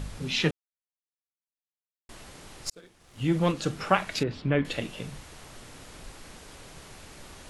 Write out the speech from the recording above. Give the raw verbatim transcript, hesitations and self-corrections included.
We should. So you want to practice note-taking.